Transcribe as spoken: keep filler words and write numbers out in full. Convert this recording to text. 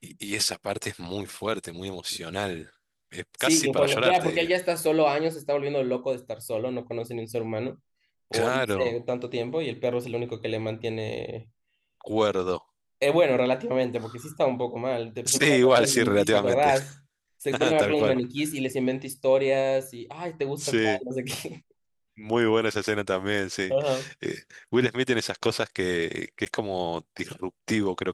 Y, y esa parte es muy fuerte, muy emocional. Es Sí, casi que para cuando, llorar, claro, te porque él ya diría. está solo años, se está volviendo loco de estar solo, no conoce ni un ser humano por no Claro, sé, tanto tiempo y el perro es el único que le mantiene, cuerdo. eh, bueno, relativamente, porque sí está un poco mal, te- se Sí, pone a hablar con igual, los sí, maniquís, ¿te relativamente. acordás? Se pone a hablar Tal con los cual. maniquís y les inventa historias y, ay, ¿te gusta tal? Sí, No sé qué. muy buena esa escena también, sí. Ajá. Eh, Will Smith tiene esas cosas que, que es como disruptivo, creo